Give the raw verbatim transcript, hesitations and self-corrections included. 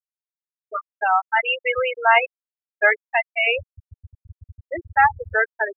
So Honey really likes Dirt Cafe. This batch of Dirt Cut is